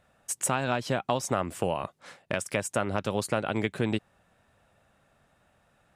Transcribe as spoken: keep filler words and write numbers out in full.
zahlreiche Ausnahmen vor. Erst gestern hatte Russland angekündigt,